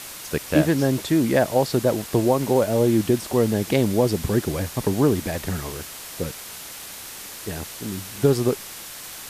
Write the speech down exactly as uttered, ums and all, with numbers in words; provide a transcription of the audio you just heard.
Stick test. Even then, too, yeah, also that the one goal L A U did score in that game was a breakaway off a really bad turnover. But, yeah, I mean, those are the...